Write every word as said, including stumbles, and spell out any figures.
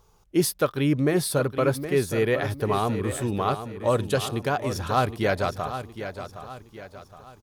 اس تقریب میں سرپرست کے زیر اہتمام رسومات اور جشن کا اظہار کیا جاتا۔